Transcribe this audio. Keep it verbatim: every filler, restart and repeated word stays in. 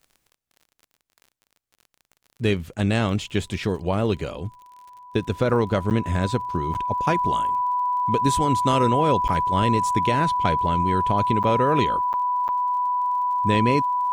They've announced just a short while ago that the federal government has approved a pipeline. But this one's not an oil pipeline, it's the gas pipeline we were talking about earlier. They made